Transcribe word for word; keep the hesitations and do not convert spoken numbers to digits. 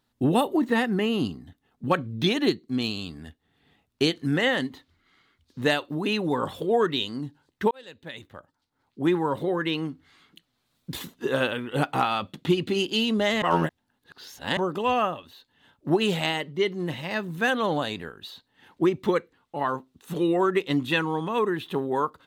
What would that mean? What did it mean? It meant that we were hoarding toilet paper. We were hoarding uh, uh, P P E masks, gloves. We had didn't have ventilators. We put our Ford and General Motors to work